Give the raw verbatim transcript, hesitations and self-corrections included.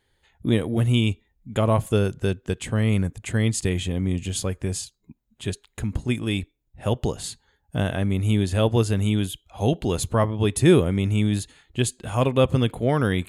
you know, when he got off the, the, the train at the train station, I mean, it was just like this, just completely helpless. Uh, I mean, he was helpless and he was hopeless probably too. I mean, he was just huddled up in the corner. He